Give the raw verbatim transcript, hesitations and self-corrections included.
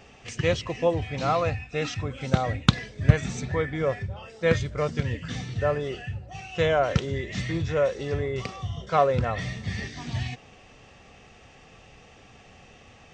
Teško polufinale, teško i finale. Ne zna se ko je bio teži protivnik, da li Tea i Špiđa ili Kale i Nala.